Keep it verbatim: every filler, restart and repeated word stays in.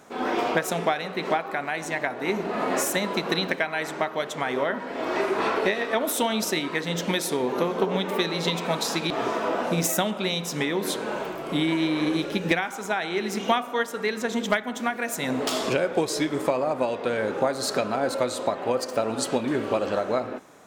São quarenta e quatro canais em H D, cento e trinta canais de pacote maior. É, é um sonho isso aí que a gente começou. Estou muito feliz de a gente conseguir, e são clientes meus, e, e que graças a eles e com a força deles a gente vai continuar crescendo. Já é possível falar, Walter, quais os canais, quais os pacotes que estarão disponíveis para Jaraguá?